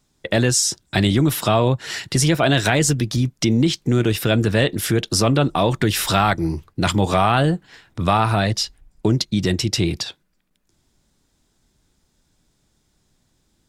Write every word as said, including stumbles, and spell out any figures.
Alice, eine junge Frau, die sich auf eine Reise begibt, die nicht nur durch fremde Welten führt, sondern auch durch Fragen nach Moral, Wahrheit und Identität.